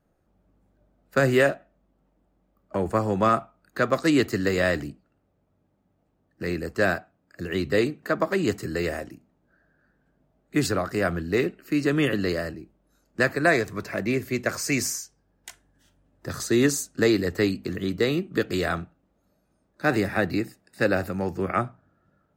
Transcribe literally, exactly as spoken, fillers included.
فهي أو فهما كبقية الليالي، ليلتا العيدين كبقية الليالي، يشرع قيام الليل في جميع الليالي، لكن لا يثبت حديث في تخصيص تخصيص ليلتي العيدين بقيام. هذه حديث ثلاثة موضوعة